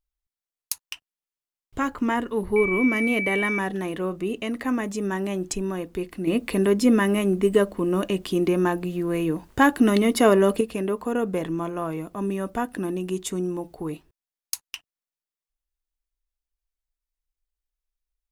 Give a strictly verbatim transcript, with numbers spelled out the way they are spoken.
Park mar Uhuru manie dala mar Nairobi en kama ji mang'eny timoe piknik kendo ji mang'eny dhiga kuno e kinde mag yueyo. Park no nyocha oloki kendo koro ber moloyo, omiyo park no nigi chuny mokwe.